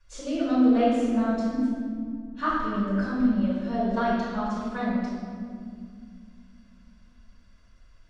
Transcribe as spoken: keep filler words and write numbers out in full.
To lean among the lakes and mountains, happy in the company of her light-hearted friend.